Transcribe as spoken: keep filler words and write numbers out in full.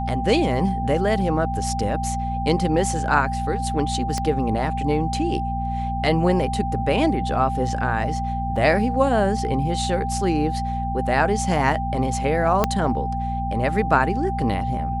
And then they led him up the steps into Missus Oxford's when she was giving an afternoon tea. And when they took the bandage off his eyes, there he was in his shirt sleeves, without his hat and his hair all tumbled, and everybody looking at him.